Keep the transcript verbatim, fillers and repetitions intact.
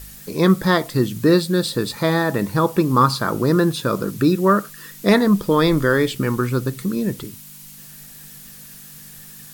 the impact his business has had in helping Maasai women sell their beadwork and employing various members of the community.